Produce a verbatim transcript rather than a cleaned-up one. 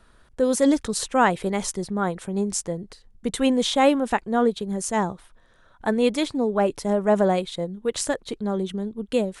There was a little strife in Esther's mind for an instant, between the shame of acknowledging herself and the additional weight to her revelation which such acknowledgment would give.